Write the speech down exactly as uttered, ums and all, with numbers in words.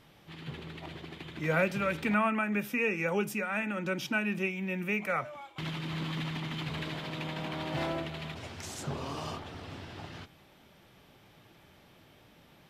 Ihr haltet euch genau an meinen Befehl. Ihr holt sie ein und dann schneidet ihr ihnen den Weg ab.